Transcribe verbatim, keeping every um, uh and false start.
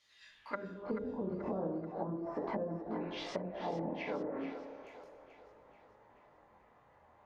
It typically flows once the toes reach safe century.